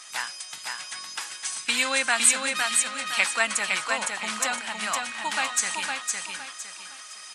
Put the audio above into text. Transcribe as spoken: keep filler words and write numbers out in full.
비오에이 방송은 객관적이고 공정하며 포괄적인